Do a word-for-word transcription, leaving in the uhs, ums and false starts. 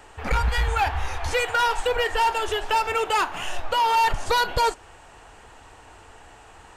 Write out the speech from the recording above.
Prende due, Silva ha sorpresato, c'è sta venuta, Toer sotto